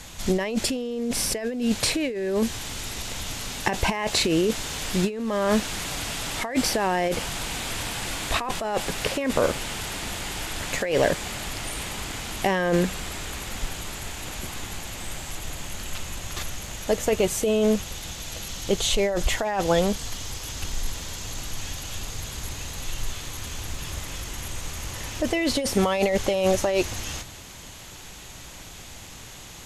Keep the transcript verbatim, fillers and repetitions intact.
nineteen seventy-two Apache Yuma hardside pop-up camper trailer. Um, looks like it's seen its share of traveling. But there's just minor things like